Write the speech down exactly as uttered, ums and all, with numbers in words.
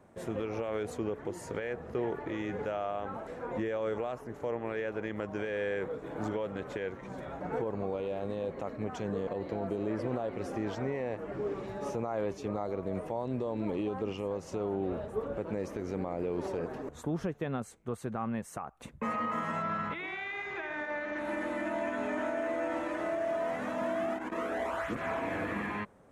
se održavaju svuda po svetu i da je ovaj vlasnik Formula jedan ima dve zgodne ćerke. Formula jedan je takmičenje automobilizmu najprestižnije sa najvećim nagradnim fondom i održava se u petnaestak zemalja u svetu. Slušajte nas do sedamnaest sati.